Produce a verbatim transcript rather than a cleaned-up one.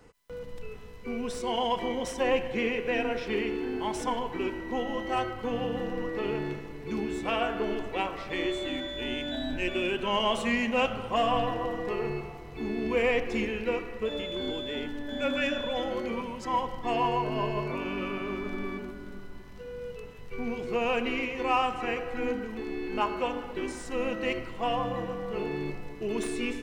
Où s'en vont ces gais bergers, ensemble côte à côte? Nous allons voir Jésus-Christ, né de dans une grotte. Où est-il le petit nouveau-né? Le verrons-nous encore? Pour venir avec nous, Marcotte se décrotte, aussi